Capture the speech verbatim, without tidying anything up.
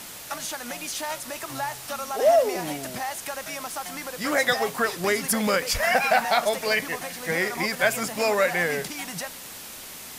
I'm just trying to make these tracks, make them last. Got a lot ahead of me. I hate the past. Gotta be a massage to me, but you hang up with Crip way too much. I don't blame him. He, that's his flow right there.